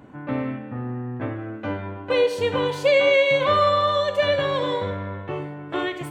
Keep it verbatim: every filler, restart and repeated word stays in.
Wishy-washy.